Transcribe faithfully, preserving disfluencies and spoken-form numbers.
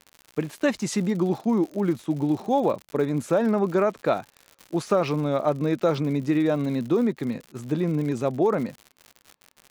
Представьте себе глухую улицу глухого провинциального городка, усаженную одноэтажными деревянными домиками с длинными заборами,